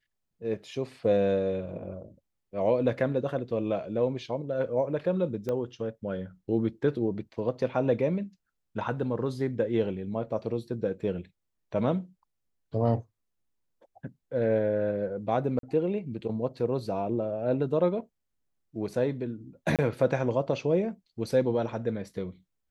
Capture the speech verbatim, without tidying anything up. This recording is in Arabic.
آه، تشوف آه، عقلة كاملة دخلت ولا لا. لو مش عملة عقلة كاملة بتزود شوية مية وبتت... وبتغطي الحلة جامد لحد ما الرز يبدأ يغلي، المية بتاعت الرز تبدأ تغلي. تمام. تمام. آه بعد ما بتغلي بتقوم موطي الرز على أقل درجة، وسايب ال... فاتح الغطا شوية وسايبه بقى لحد ما يستوي.